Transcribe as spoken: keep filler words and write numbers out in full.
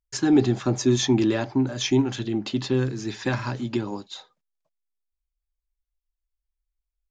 Wechsel mit dem französischen Gelehrten erschien unter dem Titel "Sefer HaIgerot".